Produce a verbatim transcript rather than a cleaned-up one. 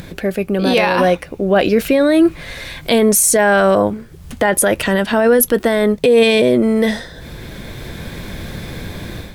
perfect no matter yeah. like what you're feeling. And so that's like kind of how I was. But then in